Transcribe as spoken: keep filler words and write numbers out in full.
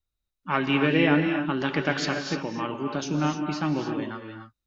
Aldi berean, aldaketak sartzeko malgutasuna izango duena.